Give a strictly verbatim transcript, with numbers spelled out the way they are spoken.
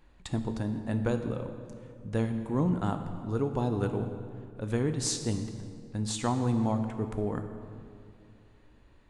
Templeton and Bedloe. There had grown up, little by little, a very distinct and strongly marked rapport.